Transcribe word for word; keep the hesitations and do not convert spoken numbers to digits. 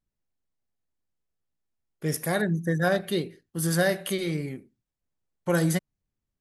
Pues Karen, usted sabe que, usted sabe que por ahí se